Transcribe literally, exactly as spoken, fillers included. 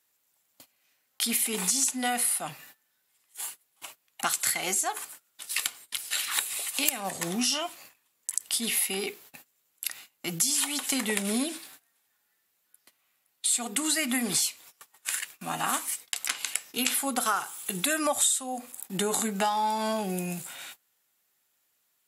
qui fait dix-neuf par treize et un rouge qui fait dix-huit et demi sur douze et demi. Voilà. Il faudra deux morceaux de ruban ou